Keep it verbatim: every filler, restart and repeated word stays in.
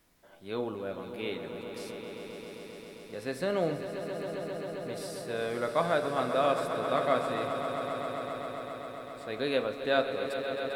jõuluevangeeliumiks. Ja see sõnum, mis üle kahe tuhande aasta tagasi sai kõigepealt teatavaks